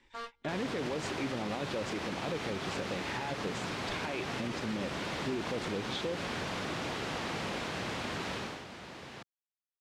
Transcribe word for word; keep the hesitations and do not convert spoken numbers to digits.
And I think there was even a lot of jealousy from other coaches that they had this tight, intimate, really close relationship.